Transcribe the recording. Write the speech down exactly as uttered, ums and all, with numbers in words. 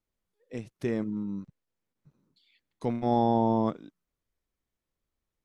Este, mm, como